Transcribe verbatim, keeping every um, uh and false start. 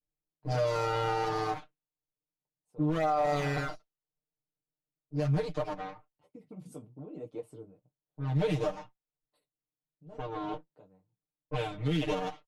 うわー、うわー。いや、無理かもな。そう、僕無理な気がするんだよ。まあ、無理だな。なんかね。うん、無理だな。